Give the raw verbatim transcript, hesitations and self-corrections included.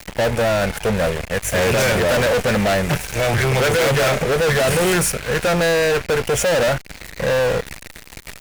πάντα ανοιχτό μυαλό, έτσι, ε, ήταν, ναι, ήταν open mind. Βέβαια ο Γιαννούλης ήταν περί το σώρα, ε,